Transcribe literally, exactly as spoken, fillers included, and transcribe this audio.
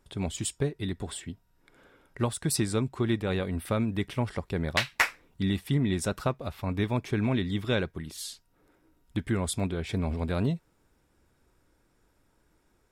comportement suspect et les poursuit. Lorsque ces hommes collés derrière une femme déclenchent leur caméra, il les filme et les attrape afin d'éventuellement les livrer à la police. Depuis le lancement de la chaîne en juin dernier,